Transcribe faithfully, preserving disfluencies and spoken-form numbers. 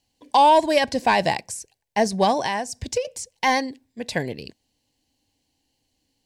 all the way up to five X, as well as petite and maternity.